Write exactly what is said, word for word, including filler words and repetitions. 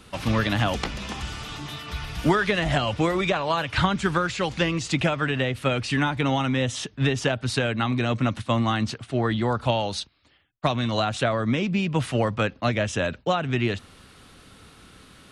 And we're going to help. We're going to help. We're, we got a lot of controversial things to cover today, folks. You're not going to want to miss this episode, and I'm going to open up the phone lines for your calls probably in the last hour, maybe before, but like I said, a lot of videos.